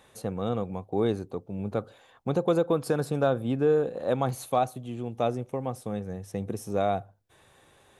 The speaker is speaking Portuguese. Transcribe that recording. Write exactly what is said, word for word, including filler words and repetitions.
semana, alguma coisa, tô com muita, muita coisa acontecendo assim da vida, é mais fácil de juntar as informações, né? Sem precisar